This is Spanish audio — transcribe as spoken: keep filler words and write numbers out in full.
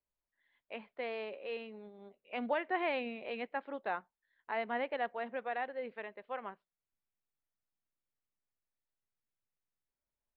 este, en- envueltas en, en esta fruta. Además de que la puedes preparar de diferentes formas.